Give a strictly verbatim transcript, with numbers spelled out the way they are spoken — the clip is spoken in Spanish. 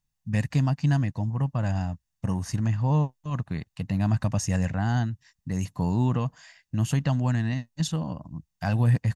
ver qué máquina me compro para producir mejor, que, que tenga más capacidad de RAM, de disco duro. No soy tan bueno en eso, algo he, he